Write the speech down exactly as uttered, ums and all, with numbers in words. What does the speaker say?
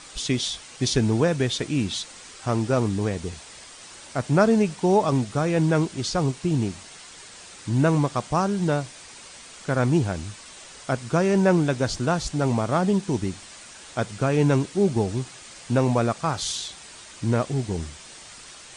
nineteen six hanggang nine. At narinig ko ang gaya ng isang tinig ng makapal na karamihan at gaya ng lagaslas ng maraming tubig at gaya ng ugong ng malakas na ugong.